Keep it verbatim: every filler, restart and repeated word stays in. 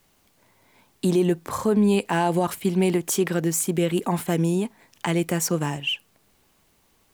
Il est le premier à avoir filmé le tigre de Sibérie en famille, à l'état sauvage.